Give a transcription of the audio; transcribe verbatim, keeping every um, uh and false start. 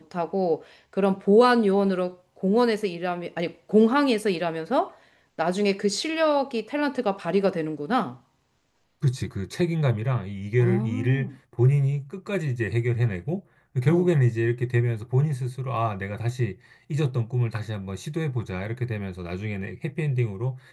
못하고 그런 보안 요원으로 공원에서 일하면, 아니, 공항에서 일하면서 나중에 그 실력이 탤런트가 발휘가 되는구나. 그치. 그 책임감이랑 이 이결을, 이 일을 아, 본인이 끝까지 이제 해결해내고, 어, 결국에는 이제 이렇게 되면서 본인 스스로, 아, 내가 다시 잊었던 꿈을 다시 한번 시도해보자. 이렇게 되면서 나중에는 해피엔딩으로